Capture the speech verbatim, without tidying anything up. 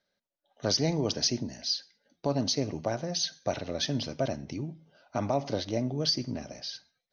Les llengües de signes poden ser agrupades per relacions de parentiu amb altres llengües signades.